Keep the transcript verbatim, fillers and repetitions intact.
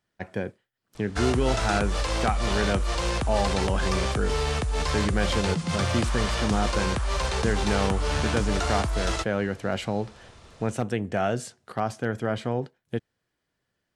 fact that you know Google has gotten rid of all the low-hanging fruit. So you mentioned that like these things come up and there's no, it doesn't even cross their failure threshold. When something does cross their threshold,